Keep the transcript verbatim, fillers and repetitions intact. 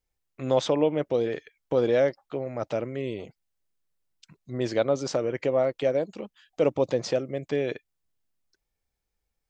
no solo me podría, podría como matar mi, mis ganas de saber qué va aquí adentro, pero potencialmente